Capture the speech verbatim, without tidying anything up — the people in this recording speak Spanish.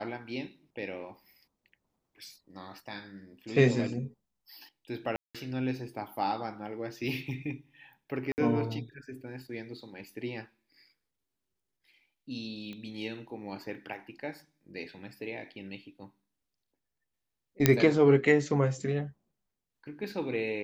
hablan bien, pero pues no están fluidos. Sí, sí, sí. Entonces, para ver si no les estafaban o algo así, porque esos oh. dos chicos están estudiando su maestría y vinieron como a hacer prácticas de su maestría aquí en México. ¿Y de o sea, qué? ¿Sobre qué es su maestría? Creo que sobre